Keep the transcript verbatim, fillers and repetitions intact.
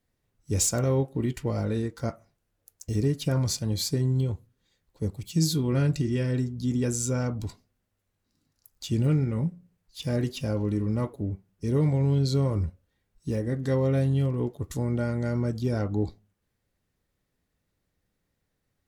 Yasalawo kulitwala eka era ekyamusanyusa ennyo kwe kukizuula nti lyali ggi lya zzaabu. Kino nno kyali kya buli lunaku era omulunzi ono yagaggawala nnyo olw'okutundanga amagi ago.